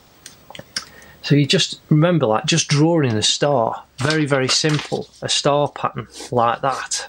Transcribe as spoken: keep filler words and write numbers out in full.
So you just remember, like, just drawing in a star, very, very simple, a star pattern like that.